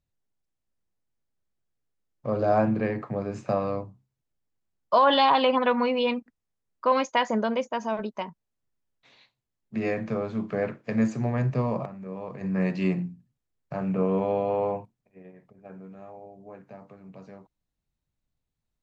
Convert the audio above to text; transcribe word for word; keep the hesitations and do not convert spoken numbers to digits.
Hola André, ¿cómo has estado? Hola Alejandro, muy bien. ¿Cómo estás? ¿En dónde estás ahorita? Bien, todo súper. En este momento ando en Medellín. Ando eh, pues dando una vuelta, pues un paseo